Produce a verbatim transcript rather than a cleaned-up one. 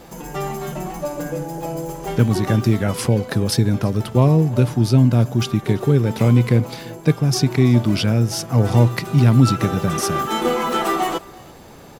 Da música antiga à folk ocidental atual, da fusão da acústica com a eletrónica, da clássica e do jazz ao rock e à música da dança.